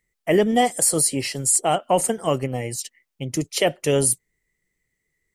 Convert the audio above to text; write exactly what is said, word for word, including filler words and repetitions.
Alumni associations are often organized into chapters.